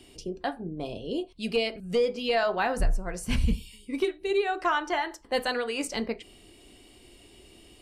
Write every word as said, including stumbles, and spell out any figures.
eighteenth of May. You get video, why was that so hard to say? You get video content that's unreleased and pictures